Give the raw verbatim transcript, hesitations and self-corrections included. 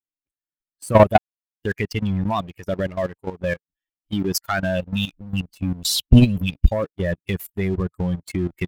So that they're continuing on because I read an article that he was kind of needing to split it apart yet if they were going to